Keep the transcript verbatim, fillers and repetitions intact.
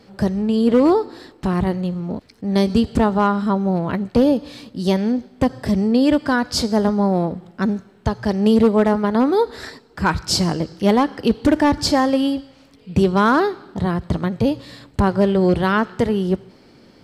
కన్నీరు పారనిమ్ము. నది ప్రవాహము అంటే ఎంత కన్నీరు కార్చగలమో అంత కన్నీరు కూడా మనము కార్చాలి. ఎలా, ఎప్పుడు కార్చాలి? దివా రాత్రం అంటే పగలు రాత్రి